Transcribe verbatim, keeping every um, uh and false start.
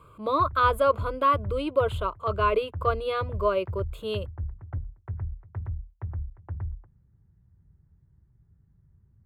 म आजभन्दा दुई वर्ष अगाडि कन्याम गएको थिएँ।